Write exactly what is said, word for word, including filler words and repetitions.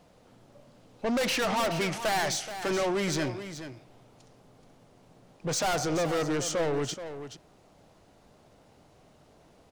What makes your heart beat fast for no reason besides the lover of your soul? Which